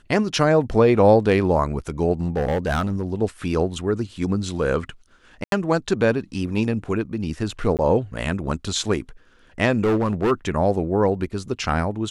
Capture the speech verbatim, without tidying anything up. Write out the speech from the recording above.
And the child played all day long with the golden ball down in the little fields where the humans lived, and went to bed at evening and put it beneath his pillow, and went to sleep. And no one worked in all the world because the child was